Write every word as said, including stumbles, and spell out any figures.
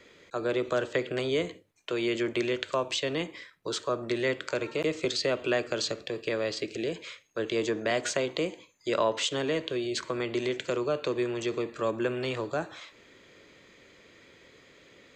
अगर ये परफेक्ट नहीं है तो ये जो डिलीट का ऑप्शन है उसको आप डिलीट करके फिर से अप्लाई कर सकते हो केवाईसी के लिए। बट ये जो बैक साइट है ये ऑप्शनल है, तो ये इसको मैं डिलीट करूँगा तो भी मुझे कोई प्रॉब्लम नहीं होगा।